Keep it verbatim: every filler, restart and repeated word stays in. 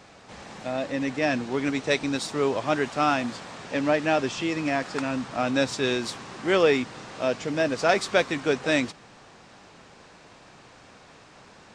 Uh, and again, we're going to be taking this through a hundred times. And right now, the sheathing action on, on this is really uh, tremendous. I expected good things.